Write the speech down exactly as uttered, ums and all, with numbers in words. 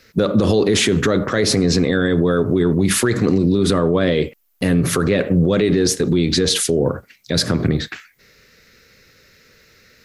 the, the whole issue of drug pricing is an area where we we frequently lose our way and forget what it is that we exist for as companies.